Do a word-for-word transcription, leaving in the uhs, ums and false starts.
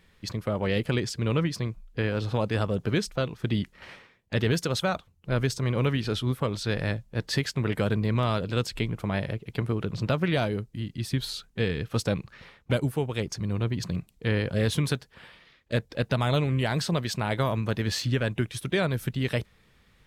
før, hvor jeg ikke har læst min undervisning. Øh, og så tror jeg, det har været et bevidst valg, fordi at jeg vidste, det var svært. Og jeg vidste, at min undervisers udfoldelse af, af teksten ville gøre det nemmere og lettere tilgængeligt for mig at, at gennemføre uddannelsen. Der vil jeg jo i, i S I F's øh, forstand være uforberedt til min undervisning. Øh, og jeg synes, at, at, at der mangler nogle nuancer, når vi snakker om, hvad det vil sige at være en dygtig studerende, fordi rigtig